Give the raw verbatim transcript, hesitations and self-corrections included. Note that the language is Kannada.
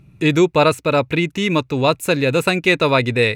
ಇದು ಪರಸ್ಪರ ಪ್ರೀತಿ ಮತ್ತು ವಾತ್ಸಲ್ಯದ ಸಂಕೇತವಾಗಿದೆ.